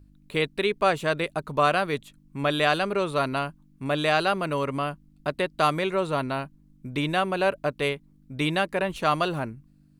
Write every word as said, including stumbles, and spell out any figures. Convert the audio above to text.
ਖੇਤਰੀ ਭਾਸ਼ਾ ਦੇ ਅਖ਼ਬਾਰਾਂ ਵਿੱਚ ਮਲਿਆਲਮ ਰੋਜ਼ਾਨਾ, ਮਲਿਆਲਾ ਮਨੋਰਮਾ ਅਤੇ ਤਾਮਿਲ ਰੋਜ਼ਾਨਾ, ਦਿਨਾਮਲਰ ਅਤੇ ਦਿਨਾਕਰਨ ਸ਼ਾਮਲ ਹਨ।